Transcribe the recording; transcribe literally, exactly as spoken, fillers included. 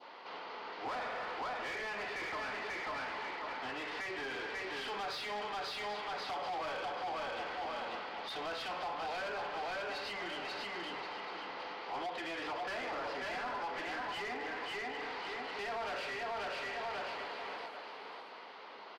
Ouais, ouais, il y a eu un effet quand même, un effet quand même. Un effet de, de sommation, sommation temporelle, temporelle, temporelle. Sommation temporelle, temporelle, stimuli, stimuli. Remontez bien les orteils, voilà, c'est bien, remontez bien le pied, le pied, et relâchez, relâchez, relâchez.